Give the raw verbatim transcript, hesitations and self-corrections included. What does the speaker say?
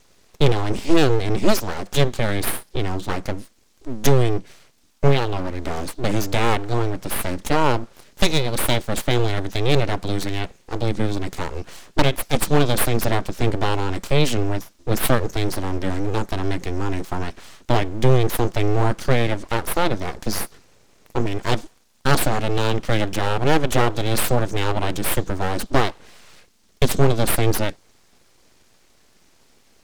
you know, and him in his life, Jim Carrey's, you know, like a, doing, we all know what he does, but his dad going with the safe job, thinking it was safe for his family and everything, ended up losing it. I believe he was an accountant. But it's, it's one of those things that I have to think about on occasion with, with certain things that I'm doing. Not that I'm making money from it, but like doing something more creative outside of that. Because, I mean, I've also had a non-creative job, and I have a job that is sort of now, but I just supervise. But it's one of those things that